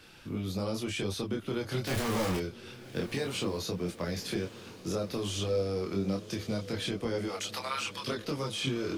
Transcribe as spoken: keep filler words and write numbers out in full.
Znalazły się osoby, które krytykowały pierwszą osobę w państwie za to, że na tych nartach się pojawiła. Czy to należy potraktować